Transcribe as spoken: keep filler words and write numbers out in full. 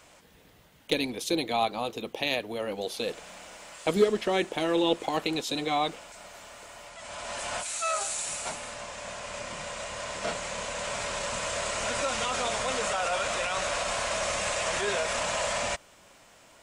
getting the synagogue onto the pad where it will sit. Have you ever tried parallel parking a synagogue?